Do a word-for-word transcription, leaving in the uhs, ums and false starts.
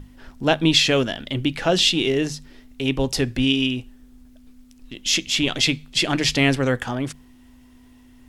Let me show them. And because she is able to be, she she she, she understands where they're coming from.